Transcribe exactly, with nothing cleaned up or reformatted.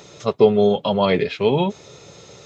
里も甘いでしょ